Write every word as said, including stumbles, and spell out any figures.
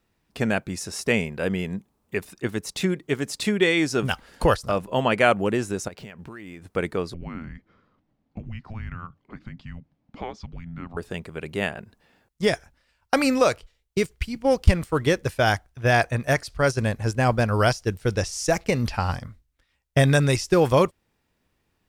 can that be sustained? I mean, if if it's two if it's two days of no, of course not. of oh my God, what is this? I can't breathe, but it goes away. A week later, I think you possibly never think of it again. Yeah. I mean, look, if people can forget the fact that an ex-president has now been arrested for the second time and then they still vote,